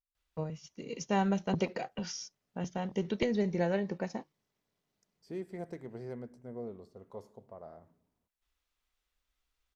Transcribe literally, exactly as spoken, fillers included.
o este, están bastante caros, bastante. ¿Tú tienes ventilador en tu casa? Sí, fíjate que precisamente tengo de los del Costco para,